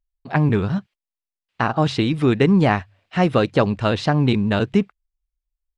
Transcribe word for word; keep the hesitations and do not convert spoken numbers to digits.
ăn nữa. Ả o sĩ vừa đến nhà, hai vợ chồng thợ săn niềm nở tiếp